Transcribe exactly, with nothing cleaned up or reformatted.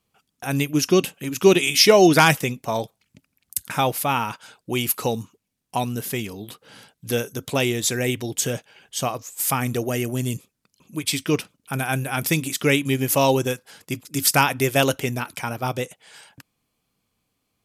and it was good. It was good. It shows, I think, Paul, how far we've come on the field, that the players are able to sort of find a way of winning, which is good. And and I think it's great moving forward that they've, they've started developing that kind of habit.